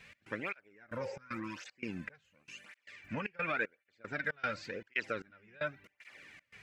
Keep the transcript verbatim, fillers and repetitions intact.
española, que ya roza los cien casos. Mónica Álvarez, se acercan las eh, fiestas de Navidad